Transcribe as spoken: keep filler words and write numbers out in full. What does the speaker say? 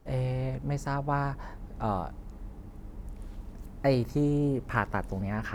เอ๊ไม่ทราบว่าเอ่อไอ้ที่ผ่าตัดตรงเนี้ยครับ